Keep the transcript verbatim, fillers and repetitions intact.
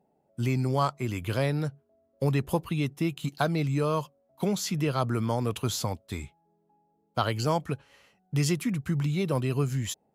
Les noix et les graines ont des propriétés qui améliorent considérablement notre santé. Par exemple, des études publiées dans des revues